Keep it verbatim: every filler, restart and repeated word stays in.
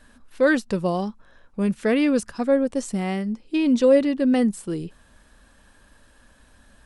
First of all, when Freddie was covered with the sand, he enjoyed it immensely.